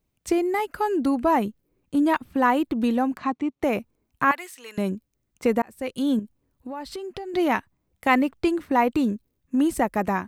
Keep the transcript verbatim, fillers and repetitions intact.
ᱪᱮᱱᱱᱟᱭ ᱠᱷᱚᱱ ᱫᱩᱵᱟᱭ ᱤᱧᱟᱹᱜ ᱯᱷᱞᱟᱭᱤᱴ ᱵᱤᱞᱚᱢ ᱠᱷᱟᱹᱛᱤᱨᱛᱮ ᱟᱹᱲᱤᱥ ᱞᱤᱱᱟᱹᱧ ᱪᱮᱫᱟᱜ ᱥᱮ ᱤᱧ ᱳᱣᱟᱥᱤᱝᱴᱚᱱ ᱨᱮᱭᱟᱜ ᱠᱟᱱᱮᱠᱴᱤᱝ ᱯᱷᱞᱟᱭᱤᱴᱤᱧ ᱢᱤᱥ ᱟᱠᱟᱫᱟ ᱾